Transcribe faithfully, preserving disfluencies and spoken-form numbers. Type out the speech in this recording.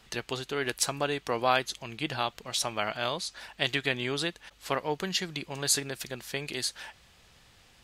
repository that somebody provides on GitHub or somewhere else, and you can use it. For OpenShift, the only significant thing is